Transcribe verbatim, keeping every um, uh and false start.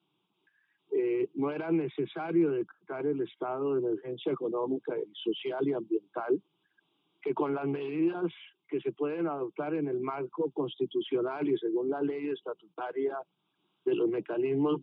Eh, no era necesario decretar el estado de emergencia económica y social y ambiental, que con las medidas que se pueden adoptar en el marco constitucional y según la ley estatutaria de los mecanismos